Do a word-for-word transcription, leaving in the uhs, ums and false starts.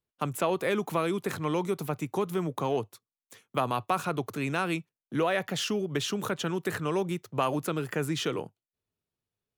המצאות אלו כבר היו טכנולוגיות ותיקות ומוכרות, והמהפך הדוקטרינרי לא היה קשור בשום חדשנות טכנולוגית בערוץ המרכזי שלו.